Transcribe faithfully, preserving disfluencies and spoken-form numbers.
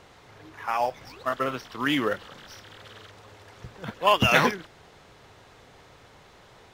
How? Smart Brothers three reference. Well done.